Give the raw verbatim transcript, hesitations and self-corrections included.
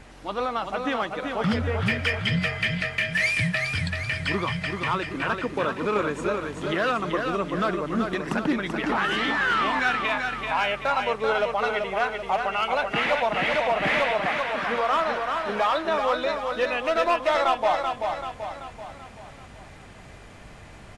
முதல்ல நான் சத்தியம் வாங்கிக்கிறேன். முருகா முருகா நாளைக்கு நடக்க போற குதிரை ரேஸ் ஏழாம் நம்பர் குதிரை முன்னாடி வரணும். எனக்கு சத்தியம் பண்ணிக்கிறேன். போங்க இருக்க. நான் எட்டாம் நம்பர் குதிரையில பணம் கட்டிக்கிறேன். அப்ப நாங்களா எங்க போறோம் எங்க போறோம் எங்க போறோம் நீ வரானே இந்த ஆள்னா ஓல்ல என்ன என்னடா கேக்குறான் பா.